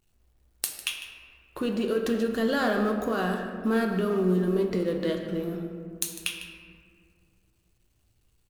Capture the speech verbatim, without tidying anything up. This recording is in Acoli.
Kwidi otuco kalara makwar ma dong owino me tedo dek ringo.